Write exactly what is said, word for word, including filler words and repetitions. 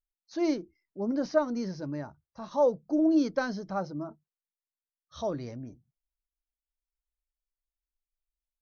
所以我们的上帝是什么呀？他好公义，但是他什么？好怜悯。